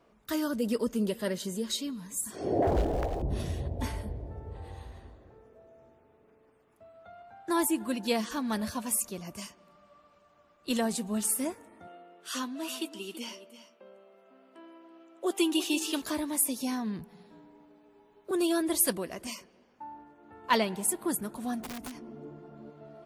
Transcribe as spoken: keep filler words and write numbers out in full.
Qayoqdagi o'tinga qarashingiz yaxshi emas. Nozik gulga hammani havasi keladi. Iloji bo'lsa, hamma hidlaydi. O'tinga hech kim qaramasa ham uni yondirsa bo'ladi. Alangasi ko'zni quvontiradi.